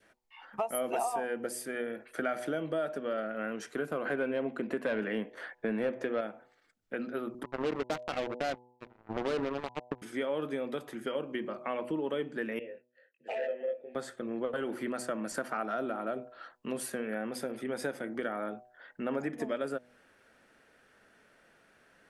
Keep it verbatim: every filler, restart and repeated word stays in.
اه بس بس اه بس في الافلام بقى تبقى يعني مشكلتها الوحيده ان هي ممكن تتعب العين، لان هي بتبقى ال- الضمير بتاعها او بتاع الموبايل اللي انا حاطه في الفي ار دي، نضاره الفي ار بيبقى على طول قريب للعين. مش زي لما أنا اكون ماسك الموبايل وفي مثلا مسافه على الاقل على الاقل نص، يعني مثلا في مسافه كبيره على الاقل، انما دي بتبقى لازقه